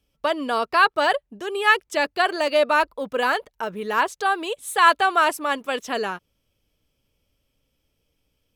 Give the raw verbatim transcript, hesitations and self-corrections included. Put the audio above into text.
अपन नौका पर दुनियाक चक्कर लगयबाक उपरान्त अभिलाष टॉमी सातम आसमान पर छलाह।